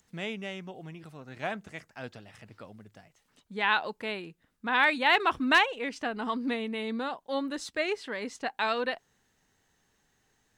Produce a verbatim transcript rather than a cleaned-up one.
meenemen om in ieder geval het ruimterecht uit te leggen de komende tijd. Ja, oké. Okay. Maar jij mag mij eerst aan de hand meenemen om de Space Race te houden.